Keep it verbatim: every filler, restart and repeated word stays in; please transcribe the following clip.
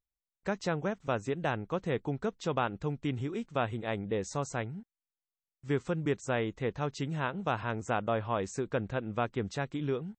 Các trang web và diễn đàn có thể cung cấp cho bạn thông tin hữu ích và hình ảnh để so sánh. Việc phân biệt giày thể thao chính hãng và hàng giả đòi hỏi sự cẩn thận và kiểm tra kỹ lưỡng.